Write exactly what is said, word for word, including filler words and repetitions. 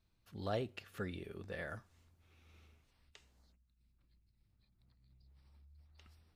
like for you there.